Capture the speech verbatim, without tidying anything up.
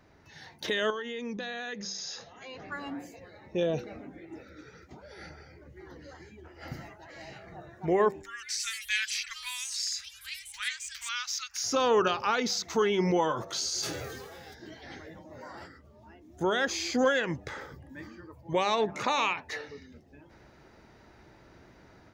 Carrying bags. Aprons. Yeah. More fruits and vegetables. Lake Placid Soda, Ice Cream Works. Fresh shrimp. Wild caught.